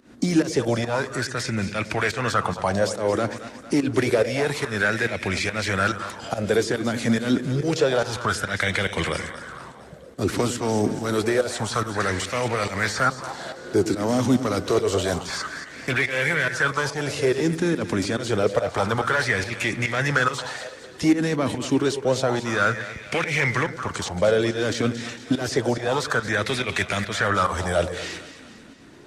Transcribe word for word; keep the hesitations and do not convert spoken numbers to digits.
y la seguridad es trascendental. Por eso nos acompaña hasta ahora el brigadier general de la Policía Nacional, Andrés Serna. General, muchas gracias por estar acá en Caracol Radio. Alfonso, buenos días. Un saludo para Gustavo, para la mesa de trabajo y para todos los oyentes. El brigadier general Serna es el gerente de la Policía Nacional para Plan Democracia, es el que ni más ni menos tiene bajo su responsabilidad, por ejemplo, porque son varias líneas de acción, la seguridad de los candidatos, de lo que tanto se ha hablado, general.